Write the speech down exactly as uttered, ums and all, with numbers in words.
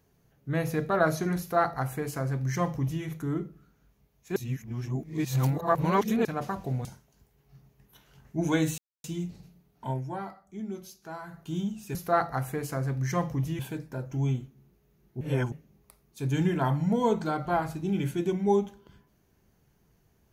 Mais c'est pas la seule star à faire ça. C'est genre pour dire que ça n'a pas commencé. Vous voyez ici, on voit une autre star qui, cette star a fait ça. C'est genre pour dire fait tatouer. C'est devenu la mode là-bas. C'est devenu l'effet de mode.